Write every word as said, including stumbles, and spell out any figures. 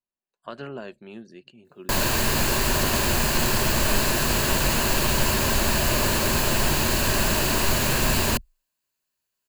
Other live music includes